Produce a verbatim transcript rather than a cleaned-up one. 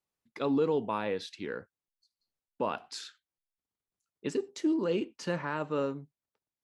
a little biased here, but is it too late to have a